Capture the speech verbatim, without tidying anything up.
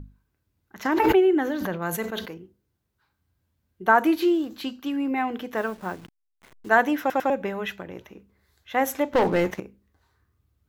अचानक मेरी नज़र दरवाजे पर गई। दादी जी चीखती हुई मैं उनकी तरफ भागी। दादी फर फर बेहोश पड़े थे, शायद स्लिप हो गए थे।